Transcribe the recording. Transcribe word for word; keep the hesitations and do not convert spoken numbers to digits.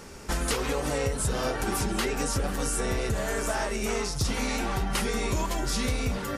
Throw your hands up if you niggas represent. Everybody is G V G.